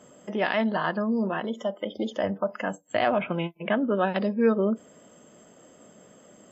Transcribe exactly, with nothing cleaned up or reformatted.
Die Einladung, weil ich tatsächlich deinen Podcast selber schon eine ganze Weile höre.